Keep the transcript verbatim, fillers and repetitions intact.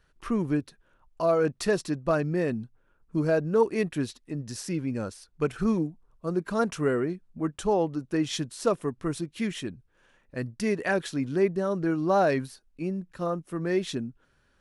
prove it are attested by men who had no interest in deceiving us, but who, on the contrary, were told that they should suffer persecution, and did actually lay down their lives in confirmation